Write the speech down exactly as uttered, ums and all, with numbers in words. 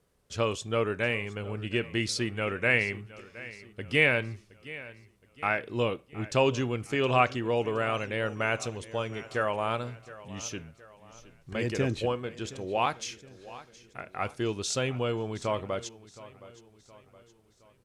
hosts Notre Dame, and when you get B C Notre Dame, again, I look, we told you when field hockey rolled around and Aaron Matson was playing at Carolina, you should make an appointment just to watch. I, I feel the same way when we talk about